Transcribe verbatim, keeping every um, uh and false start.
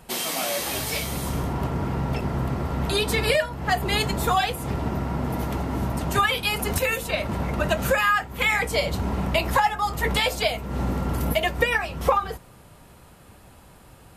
Each of you has made the choice to join an institution with a proud heritage, incredible tradition, and a very promising